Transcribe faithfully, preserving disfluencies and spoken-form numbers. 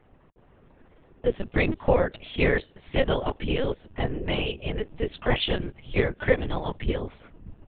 The Supreme Court hears civil appeals and may, in its discretion, hear criminal appeals.